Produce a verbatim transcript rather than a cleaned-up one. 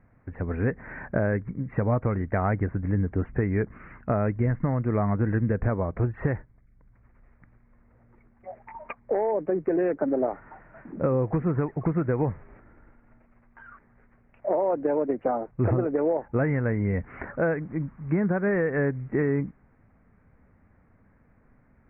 Chabri, Shabatori, the Agis, the Linda to spay you against no one to long as lim the peba to say. Oh, thank you, Candela. Oh, Kusu Devo. Oh, Devo de Charles. Devo. Lion, Lion. Again,